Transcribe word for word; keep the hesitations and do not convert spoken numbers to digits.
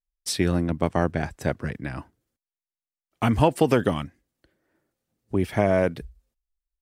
ceiling above our bathtub right now. I'm hopeful they're gone. We've had